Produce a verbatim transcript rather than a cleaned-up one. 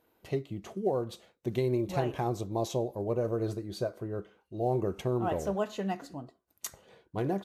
take you towards the gaining ten right. pounds of muscle or whatever it is that you set for your longer term All right, goal. So what's your next one? My next